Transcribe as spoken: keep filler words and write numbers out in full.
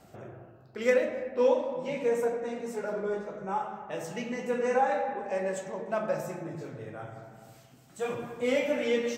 Clear है? तो ये कह सकते हैं कि सी डब्ल्यू एच अपना एसिडिक नेचर दे रहा है और एन एच टू अपना बेसिक नेचर दे रहा है। चलो एक रिएक्शन